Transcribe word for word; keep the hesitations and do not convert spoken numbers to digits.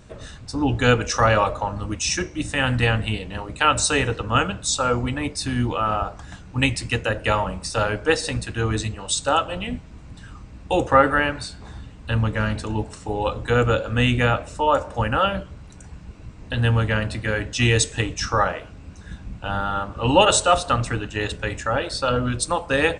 It's a little Gerber tray icon, which should be found down here. Now we can't see it at the moment, so we need to uh, we need to get that going. So best thing to do is in your Start menu, All Programs, and we're going to look for Gerber Amiga five point oh, and then we're going to go G S P tray. Um, a lot of stuff's done through the G S P tray, so it's not there.